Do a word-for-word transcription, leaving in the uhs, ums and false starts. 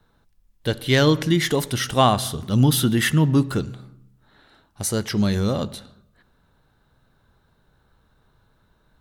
Dat Geld liegt auf der Straße, da musst du dich nur bücken. Hast du das schon mal gehört?